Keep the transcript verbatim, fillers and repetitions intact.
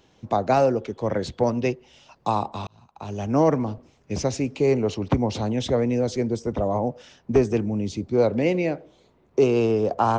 pagado lo que corresponde a, a, a la norma. Es así que en los últimos años se ha venido haciendo este trabajo desde el municipio de Armenia. Eh, ha